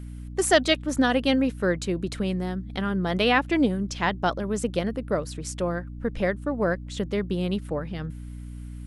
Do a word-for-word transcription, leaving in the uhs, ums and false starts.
The subject was not again referred to between them, and on Monday afternoon Tad Butler was again at the grocery store, prepared for work should there be any for him.